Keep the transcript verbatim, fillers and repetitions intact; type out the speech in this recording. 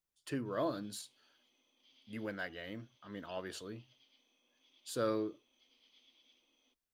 two runs, you win that game. I mean, obviously. So